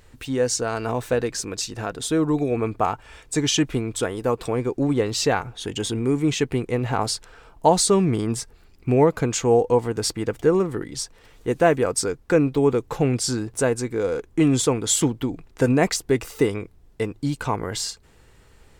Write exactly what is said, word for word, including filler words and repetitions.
U P S 啊，然后 FedEx 什么其他的。所以如果我们把这个 shipping 转移到同一个屋檐下，所以就是 moving shipping in-house also means more control over the speed of deliveries， 也代表着更多的控制在这个运送的速度。The next big thing in e-commerce